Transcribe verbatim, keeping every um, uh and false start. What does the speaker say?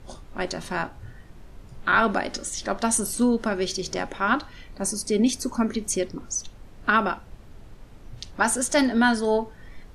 weiter verarbeitest. Ich glaube, das ist super wichtig, der Part, dass du es dir nicht zu kompliziert machst. Aber was ist denn immer so